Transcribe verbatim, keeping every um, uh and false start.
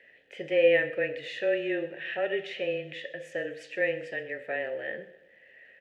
Today I'm going to show you how to change a set of strings on your violin.